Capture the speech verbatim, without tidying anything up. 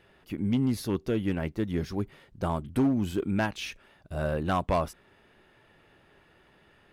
que Minnesota United il a joué dans douze matchs euh, l'an passé.